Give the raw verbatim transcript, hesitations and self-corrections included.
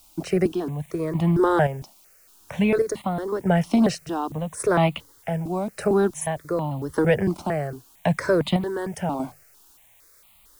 To begin with the end in mind. Clearly define what my finished job looks like, and work towards that goal with a written plan, a coach and a mentor.